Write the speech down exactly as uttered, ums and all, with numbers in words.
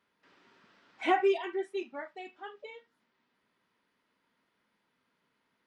Happy undersea birthday, Pumpkin!